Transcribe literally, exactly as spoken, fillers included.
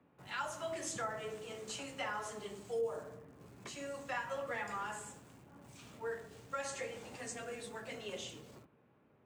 Outspoken started in two thousand four. Two fat little grandmas were frustrated because nobody was working the issue.